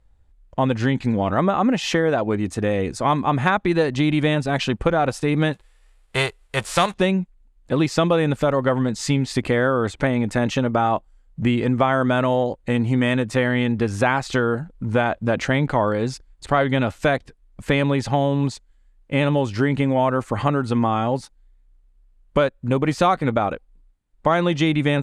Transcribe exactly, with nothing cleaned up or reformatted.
on the drinking water. I'm, I'm going to share that with you today. So I'm, I'm happy that J D Vance actually put out a statement. It, it's something, at least somebody in the federal government seems to care or is paying attention about the environmental and humanitarian disaster that that train car is. It's probably going to affect families, homes, animals drinking water for hundreds of miles, but nobody's talking about it. Finally, J D Vance